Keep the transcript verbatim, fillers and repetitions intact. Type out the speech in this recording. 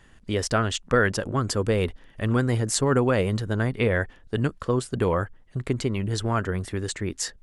The astonished birds at once obeyed, and when they had soared away into the night air the Knook closed the door and continued his wandering through the streets.